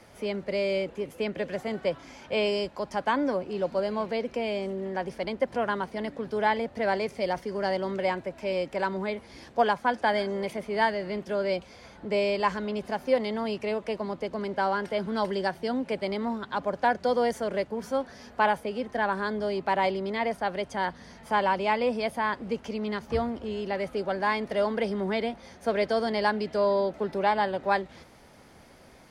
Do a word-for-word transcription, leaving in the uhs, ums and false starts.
Siempre, siempre presente, eh, constatando, y lo podemos ver, que en las diferentes programaciones culturales prevalece la figura del hombre antes que, que la mujer, por la falta de necesidades dentro de, de las administraciones, ¿no? Y creo que, como te he comentado antes, es una obligación que tenemos aportar todos esos recursos para seguir trabajando y para eliminar esas brechas salariales y esa discriminación y la desigualdad entre hombres y mujeres, sobre todo en el ámbito cultural, al cual